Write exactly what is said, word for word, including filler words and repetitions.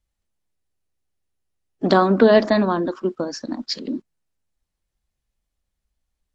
Down to earth and wonderful person, actually.